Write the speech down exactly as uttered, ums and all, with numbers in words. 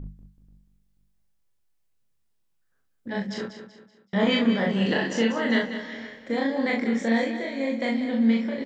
Nacho. Ay, María, che, bueno, te dan una cruzadita y ahí tenés los mejores